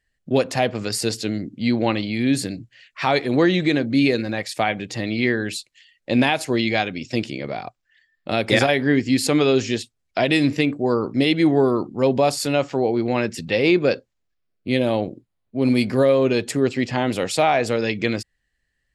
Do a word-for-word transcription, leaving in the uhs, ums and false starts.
what type of a system you want to use and how and where you're going to be in the next five to ten years. And that's where you got to be thinking about. Uh, cause yeah. I agree with you. Some of those just, I didn't think were maybe were robust enough for what we wanted today, but you know, when we grow to two or three times our size, are they going to